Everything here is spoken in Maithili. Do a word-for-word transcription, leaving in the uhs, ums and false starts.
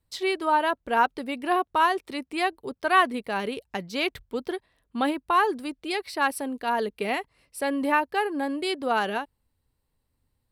श्री द्वारा प्राप्त विग्रहपाल तृतीयक उत्तराधिकारी आ जेठ पुत्र महिपाल द्वितीयक शासनकालकेँ सन्ध्याकर नन्दी द्वारा